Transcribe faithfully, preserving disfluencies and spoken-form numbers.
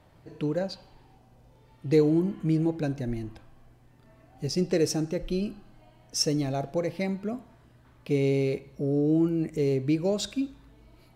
lecturas de un mismo planteamiento. Es interesante aquí señalar, por ejemplo, que un eh, Vygotsky